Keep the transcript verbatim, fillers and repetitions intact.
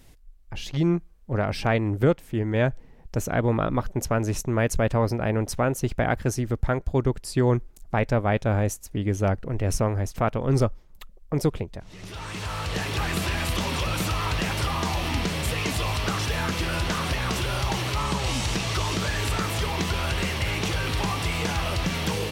erschienen oder erscheinen wird vielmehr das Album am achtundzwanzigsten Mai zweitausendeinundzwanzig bei Aggressive Punk Produktion. Weiter, weiter heißt es, wie gesagt, und der Song heißt Vater Unser. Und so klingt er.